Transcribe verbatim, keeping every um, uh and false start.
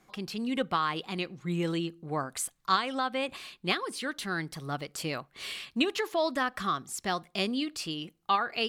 continue to buy, and it really works. I love it. Now it's your turn to love it too. Nutrafol dot com, spelled N U T R A